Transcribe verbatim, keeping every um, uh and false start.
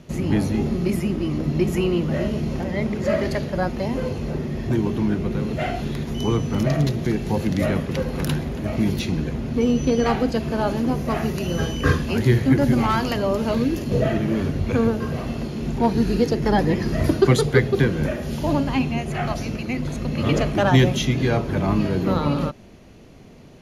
Busy busy भी busy नहीं भाई, बिजी तो चक्कर आते हैं। नहीं वो तो मुझे पता है, वो लगता है ना कि कॉफ़ी पी के आपको चक्कर इतनी अच्छी मिले। नहीं कि अगर आपको चक्कर आ रहे हैं तो आप कॉफ़ी पी लो, तुम तो दिमाग लगाओ राहुल, कॉफ़ी पी के चक्कर आ जाएगा। पर्सपेक्टिव है, कौन आएगा ऐसे कॉफ़ी पीने जिसको पी के चक्कर आ जाए, इतनी अच्छी कि आप हैरान रह जाओ।